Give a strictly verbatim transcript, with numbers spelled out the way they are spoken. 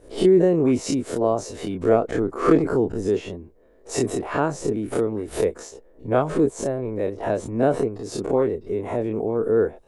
Here then we see philosophy brought to a critical position, since it has to be firmly fixed, notwithstanding that it has nothing to support it in heaven or earth.